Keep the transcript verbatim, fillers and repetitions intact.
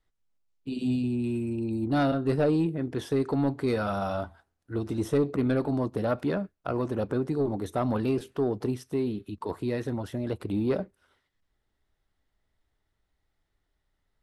Y nada, desde ahí empecé como que a... Lo utilicé primero como terapia, algo terapéutico, como que estaba molesto o triste y, y cogía esa emoción y la escribía.